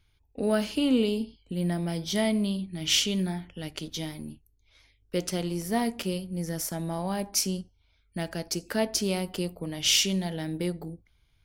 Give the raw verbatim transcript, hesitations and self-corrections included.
Ua hili lina majani na shina la kijani. Petali zake ni za samawati na katikati yake kuna shina la mbegu